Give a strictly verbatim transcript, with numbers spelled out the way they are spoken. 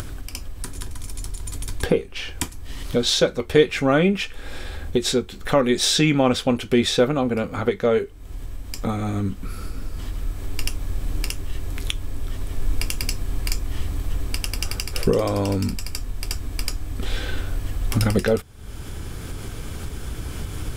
pitch. Let's set the pitch range. It's a, currently it's C minus one to B seven. I'm going to have it go um, from I'm going to have it go